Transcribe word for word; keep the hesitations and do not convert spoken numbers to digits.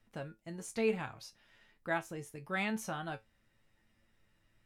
them in the State House. Grassley's the grandson of